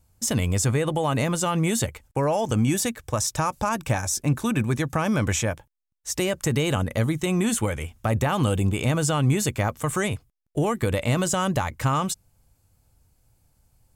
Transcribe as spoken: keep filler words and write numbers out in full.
Listening is available on Amazon Music for all the music plus top podcasts included with your Prime membership. Stay up to date on everything newsworthy by downloading the Amazon Music app for free or go to amazon dot com.